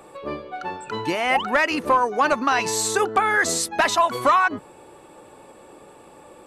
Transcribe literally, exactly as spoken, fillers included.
Get ready for one of my super special frog